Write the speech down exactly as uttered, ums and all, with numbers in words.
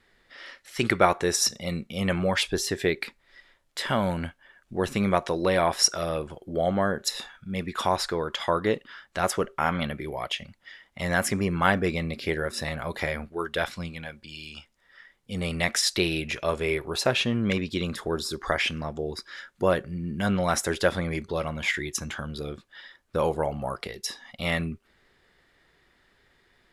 think about this in, in a more specific tone, we're thinking about the layoffs of Walmart, maybe Costco or Target. That's what I'm going to be watching. And that's going to be my big indicator of saying, okay, we're definitely going to be in a next stage of a recession, maybe getting towards depression levels. But nonetheless, there's definitely going to be blood on the streets in terms of the overall market. And